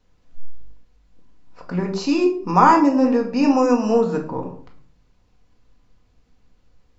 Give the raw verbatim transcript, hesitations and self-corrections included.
включи мамину любимую музыку